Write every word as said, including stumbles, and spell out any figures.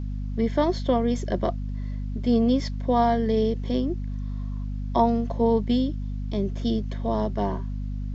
we found stories about Denise Phua Lay Peng, Ong Koh Bee, and Tee Tua Ba.